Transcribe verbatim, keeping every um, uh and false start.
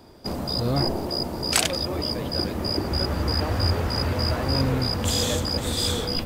So. Und